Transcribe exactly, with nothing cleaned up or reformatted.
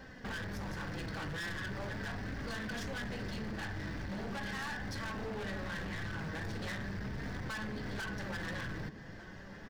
มาสองสามเดือนก่อนหน้าก็แบบเพื่อนก็ชวนไปกินแบบหมูกระทะชาบูอะไรประมาณนี้ค่ะแล้วทีเนี้ยมันหลังจากวันนั้นอ่ะ